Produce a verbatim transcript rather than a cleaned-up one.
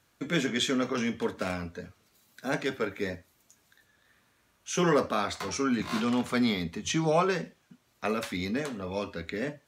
Io penso che sia una cosa importante, anche perché solo la pasta o solo il liquido non fa niente, ci vuole alla fine, una volta che